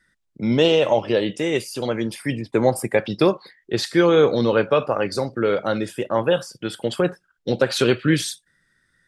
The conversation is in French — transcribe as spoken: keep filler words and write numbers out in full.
Mais en réalité, si on avait une fuite justement de ces capitaux, est-ce que euh, on n'aurait pas, par exemple, un effet inverse de ce qu'on souhaite? On taxerait plus